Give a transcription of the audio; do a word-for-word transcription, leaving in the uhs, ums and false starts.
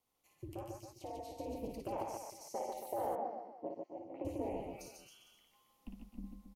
Judge David Guest set firm with the